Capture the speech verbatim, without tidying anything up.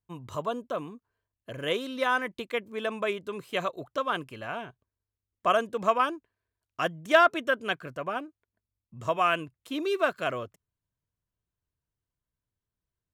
भवन्तं रैल्यानटिकेट् विलम्बयितुं ह्यः उक्तवान् किल, परन्तु भवान् अद्यापि तत् न कृतवान्, भवान् किमिव करोति?